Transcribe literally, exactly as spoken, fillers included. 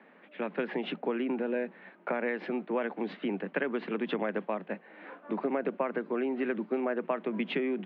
Și la fel sunt și colindele care sunt oarecum sfinte. Trebuie să le ducem mai departe. Ducând mai departe colinzile, ducând mai departe obiceiul,